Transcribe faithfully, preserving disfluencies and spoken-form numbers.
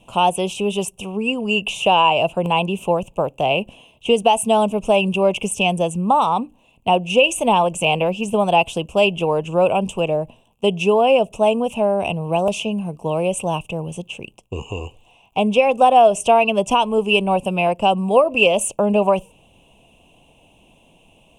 causes. She was just three weeks shy of her ninety-fourth birthday. She was best known for playing George Costanza's mom. Now, Jason Alexander, he's the one that actually played George, wrote on Twitter, "The joy of playing with her and relishing her glorious laughter was a treat." Uh-huh. And Jared Leto, starring in the top movie in North America, Morbius, earned over